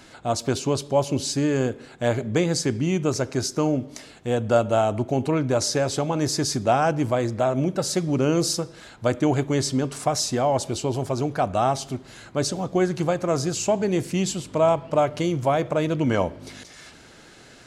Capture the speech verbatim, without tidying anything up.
as pessoas possam ser é, bem recebidas. A questão é, da, da, do controle de acesso é uma necessidade, vai dar muita segurança, vai ter o reconhecimento facial, as pessoas vão fazer um cadastro, vai ser uma coisa que vai trazer só benefícios para quem vai para a Ilha do Mel.